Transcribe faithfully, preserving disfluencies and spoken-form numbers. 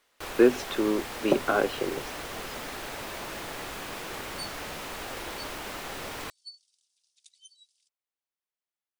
This to The Alchemist.